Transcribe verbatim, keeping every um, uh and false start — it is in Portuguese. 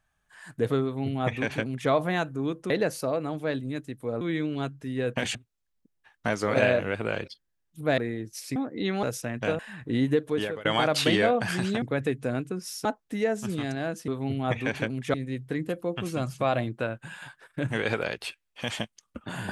Depois um adulto, um jovem adulto, ele é só, não velhinha, tipo, ela e uma tia, tipo, Mas é, é, é verdade. velho, cinco e uma sessenta, É. e depois E foi agora pra é um uma cara bem tia. novinho, cinquenta e tantos, uma tiazinha, né? Assim, um adulto, um jovem de trinta e poucos anos, quarenta. É verdade.